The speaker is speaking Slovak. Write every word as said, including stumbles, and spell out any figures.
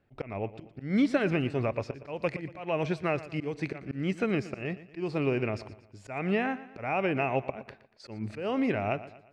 na loptu. Nič sa nezmení v tom zápase. Tá lopta, keby padla do šestnástky, hocika, nič sa nestane, idú sa do jedenásku. Za mňa práve naopak som veľmi rád,